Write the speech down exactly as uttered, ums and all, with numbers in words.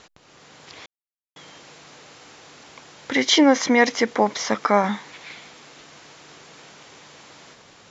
Причина смерти попса ка.